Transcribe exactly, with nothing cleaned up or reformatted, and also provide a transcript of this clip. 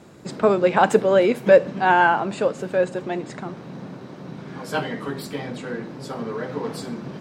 It's probably hard to believe, but uh, I'm sure it's the first of many to come. I was having a quick scan through some of the records, and